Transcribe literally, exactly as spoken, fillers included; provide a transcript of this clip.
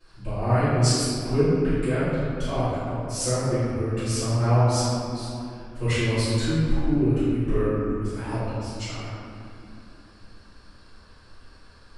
Bye. Missus Quinn began to talk about sending her to some almshouse, for she was too poor to be burdened with a helpless child.